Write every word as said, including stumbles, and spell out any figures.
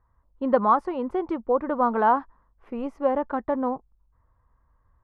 இந்த மாசம் incentive போட்டுடுவாங்களா? Fees வேற கட்டணும்.